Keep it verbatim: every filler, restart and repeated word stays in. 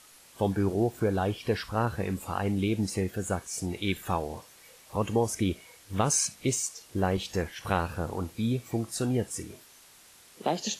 vom Büro für leichte Sprache im Verein Lebenshilfe Sachsen e V Frau Dmowski, was ist leichte Sprache und wie funktioniert sie? Leichte